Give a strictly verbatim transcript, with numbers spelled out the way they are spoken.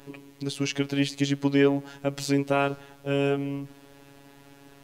das suas características e podê-lo apresentar um,